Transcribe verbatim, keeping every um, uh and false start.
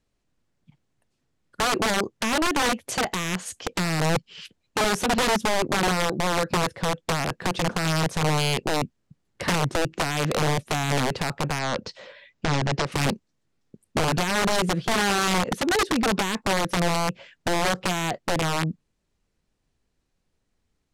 Great. Well, I would like to ask, um, you know, sometimes when, when we're, we're working with coach, uh, coaching clients and we, we kind of deep dive in with them and we talk about, you know, the different modalities of healing, sometimes we go backwards and we, we look at, you know,